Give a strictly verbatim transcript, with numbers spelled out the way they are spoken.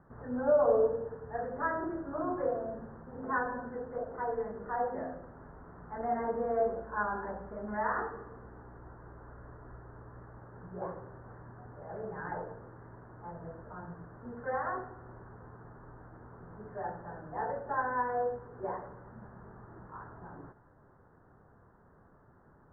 to move. Every time he's moving, he's having to sit tighter and tighter. And then I did um, a chin wrap. Yes, very nice. And this on cheek wrap. Cheek wraps on the other side. Yes.